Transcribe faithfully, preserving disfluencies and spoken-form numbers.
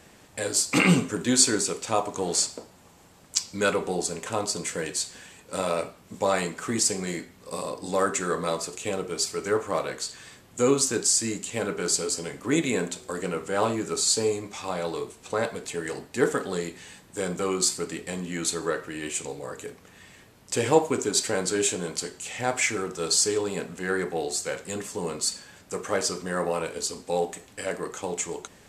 as producers of topicals, medibles, and concentrates, uh, buy increasingly uh, larger amounts of cannabis for their products, those that see cannabis as an ingredient are going to value the same pile of plant material differently than those for the end-user recreational market. To help with this transition and to capture the salient variables that influence the price of marijuana as a bulk agricultural